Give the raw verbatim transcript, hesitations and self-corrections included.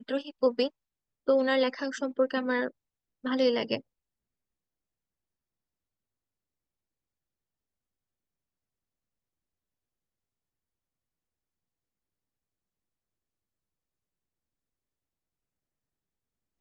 বিদ্রোহী কবি। তো ওনার লেখা সম্পর্কে আমার ভালোই লাগে।